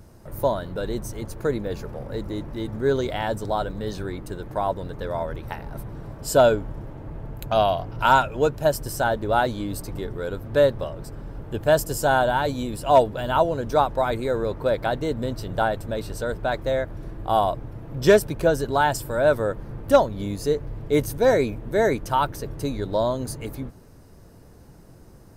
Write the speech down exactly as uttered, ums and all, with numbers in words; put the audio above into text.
fun, but it's it's pretty miserable. It, it, it really adds a lot of misery to the problem that they already have. So uh, I, what pesticide do I use to get rid of bed bugs? The pesticide I use, oh, and I want to drop right here real quick. I did mention diatomaceous earth back there. Uh, just because it lasts forever, don't use it. It's very, very toxic to your lungs. If you